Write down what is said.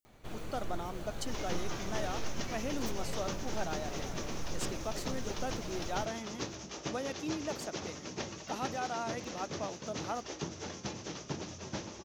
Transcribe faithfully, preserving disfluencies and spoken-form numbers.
उत्तर बनाम दक्षिण का एक नया पहेलूनुमा स्वर उभर आया है। इसके पक्ष में जो तर्क दिए जा रहे हैं वह यकीनी लग सकते हैं। कहा जा रहा है कि भाजपा उत्तर भारत